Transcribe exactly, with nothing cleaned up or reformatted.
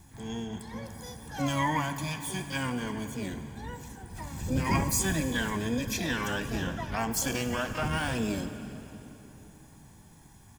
Mm. No, I can't sit down there with you. No, I'm sitting down in the chair right here. I'm sitting right behind you.